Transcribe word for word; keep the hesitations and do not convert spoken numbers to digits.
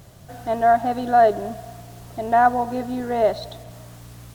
and are heavy laden, and I will give you rest.